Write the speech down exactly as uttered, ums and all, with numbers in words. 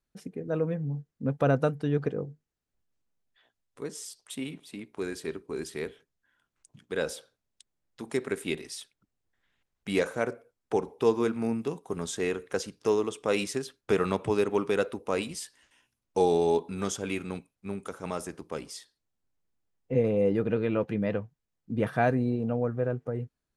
Así que da lo mismo. No es para tanto, yo creo. Pues sí, sí, puede ser, puede ser. Verás, ¿tú qué prefieres? ¿Viajar por todo el mundo, conocer casi todos los países, pero no poder volver a tu país? ¿O no salir nun- nunca jamás de tu país? Eh, yo creo que lo primero, viajar y no volver al país.